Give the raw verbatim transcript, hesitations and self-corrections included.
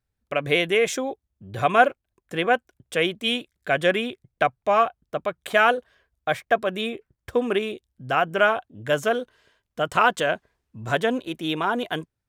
प्रभेदेषु धमर्, त्रिवत्, चैती, कजरी, टप्पा, तपख्याल्, अष्टपदी, ठुम्री, दाद्रा, गज़ल्, तथा च भजन् इतीमानि अन्ते।